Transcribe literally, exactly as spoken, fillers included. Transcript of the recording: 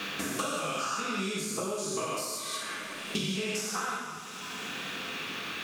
But who needs those boats? He takes time.